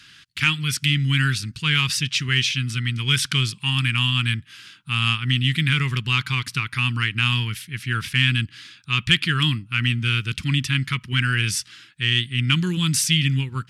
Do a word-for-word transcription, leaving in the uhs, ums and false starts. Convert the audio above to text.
countless game winners and playoff situations. I mean, the list goes on and on. And uh, I mean, you can head over to Blackhawks dot com right now if, if you're a fan and uh, pick your own. I mean, the, the twenty ten Cup winner is a, a number one seed in what we're